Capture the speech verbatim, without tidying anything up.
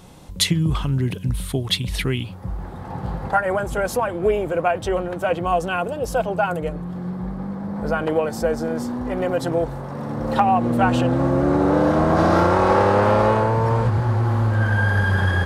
two hundred forty-three. Apparently it went through a slight weave at about two hundred thirty miles an hour, but then it settled down again, as Andy Wallace says, in his inimitable, calm fashion.